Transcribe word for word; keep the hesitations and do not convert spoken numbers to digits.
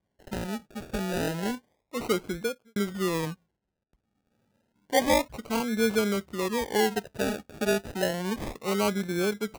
temiz kısımlarını bu şekilde temizliyorum. Daha çıkan gözenekleri oldukça kireçlenmiş olabiliyor. Bu